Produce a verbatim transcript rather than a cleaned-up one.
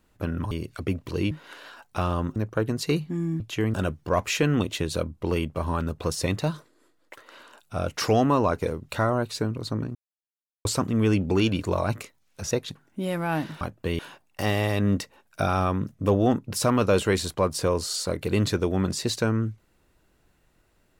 and a big bleed um, in the pregnancy mm. during an abruption, which is a bleed behind the placenta, uh, trauma like a car accident or something, or something really bleedy like a section. Yeah, right. Might be. And um, the wo- some of those rhesus blood cells uh, get into the woman's system.